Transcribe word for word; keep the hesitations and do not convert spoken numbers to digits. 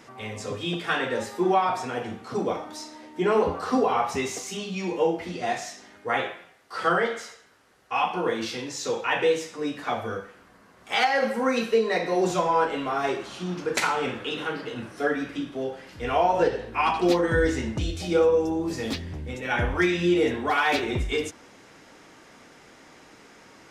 And so he kind of does F U ops and I do C U ops. If you know what C U ops is, C U O P S, right? Current operations. So I basically cover everything that goes on in my huge battalion of eight hundred thirty people and all the op orders and D T Os and, and that I read and write. It's, it's